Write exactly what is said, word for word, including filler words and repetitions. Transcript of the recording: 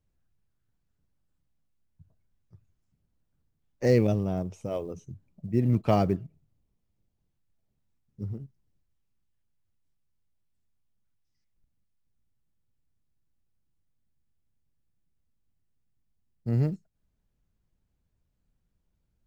Eyvallah abi, sağ olasın. Bir mukabil. Hı hı. Hı hı.